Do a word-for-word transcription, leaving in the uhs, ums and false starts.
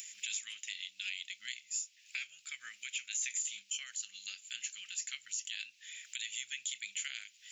just rotating ninety degrees. I won't cover which of the sixteen parts of the left ventricle this covers again, but if you've been keeping track,